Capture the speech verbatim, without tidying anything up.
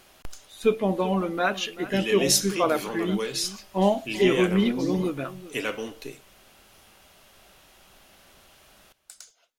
Cependant, le match est interrompu par la pluie en et remis au lendemain. Et la bonté.